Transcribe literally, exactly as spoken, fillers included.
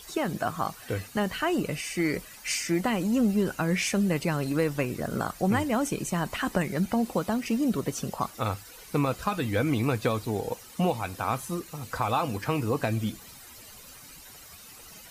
骗的哈。对，那他也是时代应运而生的这样一位伟人了。我们来了解一下他本人，包括当时印度的情况啊。那么他的原名呢叫做莫罕达斯啊卡拉姆昌德甘地。